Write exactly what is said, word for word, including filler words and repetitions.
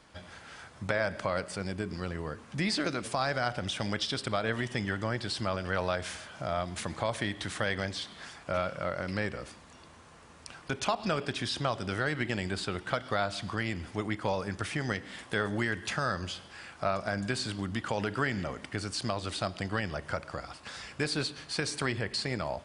bad parts, and it didn't really work. These are the five atoms from which just about everything you're going to smell in real life, um, from coffee to fragrance, uh, are, are made of. The top note that you smelled at the very beginning, this sort of cut grass green, what we call in perfumery, there are weird terms, uh, and this is, would be called a green note because it smells of something green like cut grass. This is cis three hexenol.